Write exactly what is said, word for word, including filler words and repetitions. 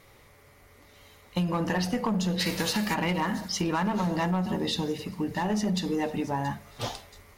En contraste con su exitosa carrera, Silvana Mangano atravesó dificultades en su vida privada.